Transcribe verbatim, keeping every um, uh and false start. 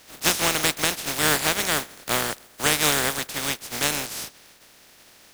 just want to make mention, we're having our, our regular every two weeks men's